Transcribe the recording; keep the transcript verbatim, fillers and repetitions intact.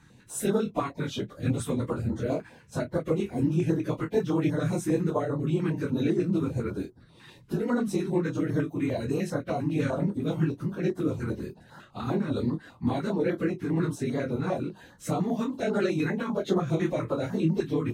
Civil partnership என்று சொல்லப்படுகின்ற சட்டப்படி அங்கீகரிக்கப்பட்ட ஜோடிகளாக சேர்ந்து வாழ முடியும் என்கிற நிலை இருந்து வருகிறது. திருமணம் செய்து கொண்ட ஜோடிகளுக்குரிய அதே சட்ட அங்கீகாரம் இவர்களுக்கும் கிடைத்து வருகிறது. ஆனாலும் மத முறைப்படி திருமணம் செய்யாததால் சமூகம் தங்களை இரண்டாம் பட்சமாகவே பார்ப்பதாக இந்த ஜோடி